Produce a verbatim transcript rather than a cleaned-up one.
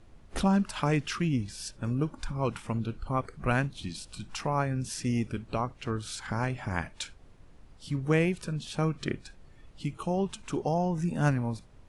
climbed high trees and looked out from the top branches to try and see the doctor's high hat. He waved and shouted. He called to all the animals